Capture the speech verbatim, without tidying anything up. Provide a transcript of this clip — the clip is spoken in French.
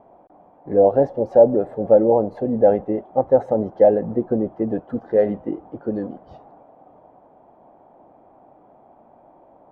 Leurs responsables font valoir une solidarité intersyndicale déconnectée de toute réalité économique.